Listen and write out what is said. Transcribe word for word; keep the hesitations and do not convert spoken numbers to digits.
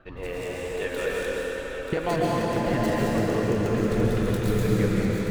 Get my